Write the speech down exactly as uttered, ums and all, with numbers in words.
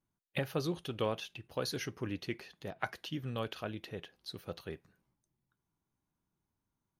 Er versuchte dort die preußische Politik der „aktiven Neutralität“ zu vertreten.